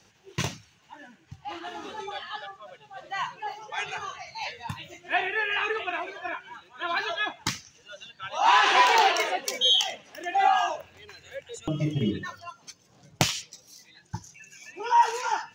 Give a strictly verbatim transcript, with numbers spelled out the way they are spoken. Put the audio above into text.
twenty-three.